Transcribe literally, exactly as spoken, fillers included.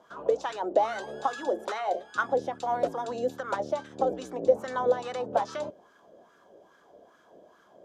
Bitch, I am banned. Oh, you was mad. I'm pushing foreigns when we used to my shit. Post be sneak this and no liar, they flash it.